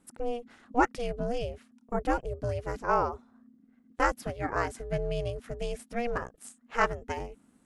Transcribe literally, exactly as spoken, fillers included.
ask me, what do you believe, or don't you believe at all? That's what your eyes have been meaning for these three months, haven't they?